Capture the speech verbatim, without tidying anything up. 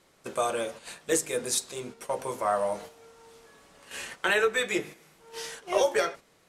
about it. Let's get this thing proper viral. And hello baby, yeah. I hope you're